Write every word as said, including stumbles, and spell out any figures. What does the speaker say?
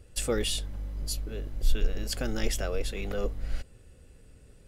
first. It's, it's, it's kind of nice that way, so you know